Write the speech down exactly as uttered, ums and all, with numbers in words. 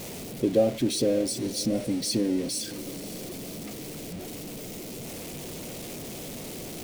The doctor says it's nothing serious.